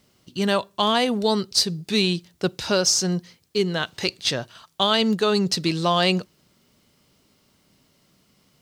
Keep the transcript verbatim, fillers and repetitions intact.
You know, I want to be the person in that picture. I'm going to be lying